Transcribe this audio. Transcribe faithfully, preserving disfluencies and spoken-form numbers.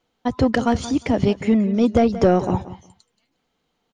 Cinématographique avec une médaille d'or.